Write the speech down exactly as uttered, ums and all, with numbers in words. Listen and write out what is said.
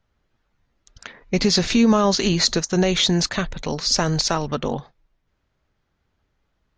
It is a few miles east of the nation's capital, San Salvador.